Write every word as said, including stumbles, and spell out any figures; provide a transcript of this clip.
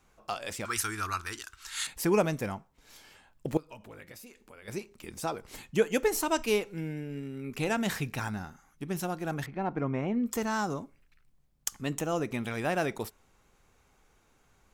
Si habéis oído hablar de ella. Seguramente no. O puede, o puede que sí, puede que sí, quién sabe. Yo, yo pensaba que, mmm, que era mexicana. Yo pensaba que era mexicana, pero me he enterado... Me he enterado de que en realidad era de Costa